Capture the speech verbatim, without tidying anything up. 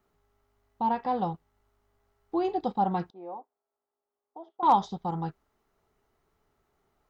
Παρακαλώ, πού είναι το φαρμακείο; Πώς πάω στο φαρμακείο;